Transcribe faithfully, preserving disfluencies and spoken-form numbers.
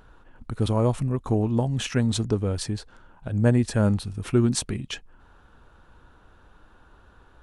because I often recall long strings of the verses and many turns of the fluent speech.